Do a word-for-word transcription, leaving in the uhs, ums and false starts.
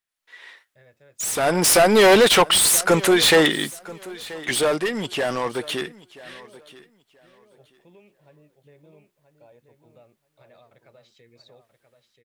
Sen sen niye öyle çok sıkıntı şey sıkıntı şey güzel değil mi ki yani oradaki Okulum hani memnunum gayet okuldan, hani arkadaş çevresi, arkadaş